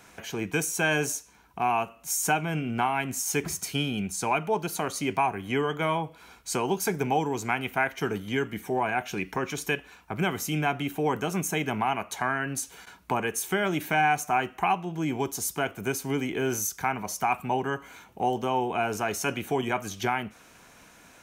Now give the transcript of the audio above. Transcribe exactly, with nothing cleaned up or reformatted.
Actually, this says uh, seven nine sixteen. So I bought this R C about a year ago. So it looks like the motor was manufactured a year before I actually purchased it. I've never seen that before. It doesn't say the amount of turns, but it's fairly fast. I probably would suspect that this really is kind of a stock motor. Although, as I said before, you have this giant